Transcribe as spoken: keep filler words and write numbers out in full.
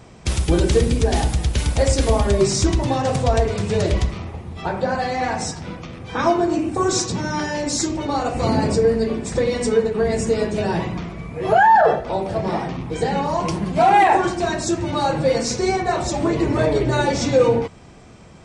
with a fifty lap S M R A Super Modified event. I've got to ask, how many first-time Super Modifieds are in the fans are in the grandstand tonight? Woo! Oh, come on. Is that all? Yeah! First-time Super Mod fans, stand up so we can recognize you.